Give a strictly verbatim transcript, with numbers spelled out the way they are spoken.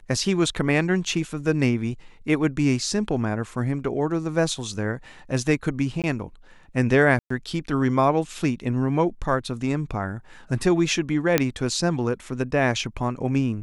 As he was commander-in-chief of the Navy, it would be a simple matter for him to order the vessels there as they could be handled, and thereafter keep the remodeled fleet in remote parts of the empire until we should be ready to assemble it for the dash upon Omin.